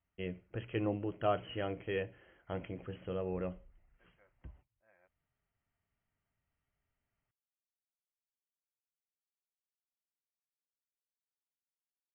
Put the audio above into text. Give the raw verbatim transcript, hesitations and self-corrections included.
e perché non buttarsi anche, anche in questo lavoro? certo. Eh,